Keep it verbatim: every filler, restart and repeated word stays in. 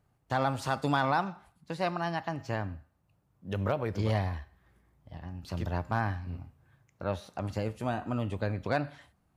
dalam satu malam itu saya menanyakan jam. Jam berapa itu, Pak? Iya, ya kan, jam Kita. berapa. Hmm. Terus Amis Gaib cuma menunjukkan itu kan,